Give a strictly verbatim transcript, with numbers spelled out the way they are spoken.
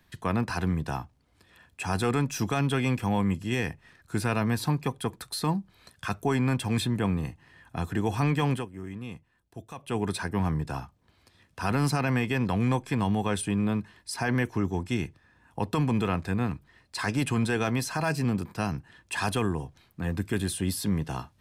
과는 다릅니다. 좌절은 주관적인 경험이기에 그 사람의 성격적 특성, 갖고 있는 정신병리, 아, 그리고 환경적 요인이 복합적으로 작용합니다. 다른 사람에겐 넉넉히 넘어갈 수 있는 삶의 굴곡이 어떤 분들한테는 자기 존재감이 사라지는 듯한 좌절로 네, 느껴질 수 있습니다.